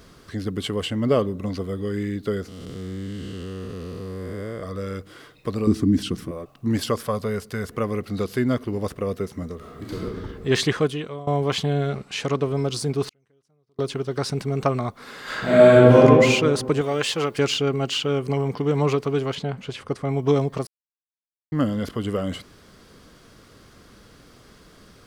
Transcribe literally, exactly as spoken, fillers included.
zdobycie właśnie medalu brązowego i to jest... Ale po drodze są mistrzostwa. Mistrzostwa to jest, to jest sprawa reprezentacyjna, klubowa sprawa to jest medal. I to... Jeśli chodzi o właśnie środowy mecz z Industrią, to dla Ciebie taka sentymentalna podróż. Spodziewałeś się, że pierwszy mecz w nowym klubie może to być właśnie przeciwko Twojemu byłemu pracownikowi? Nie, nie spodziewałem się.